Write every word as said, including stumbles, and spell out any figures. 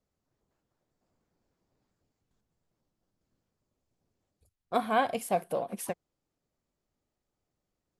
Ajá, exacto, exacto.